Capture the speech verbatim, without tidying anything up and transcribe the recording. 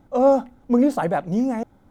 เออมึงนิสัยแบบนี้ไง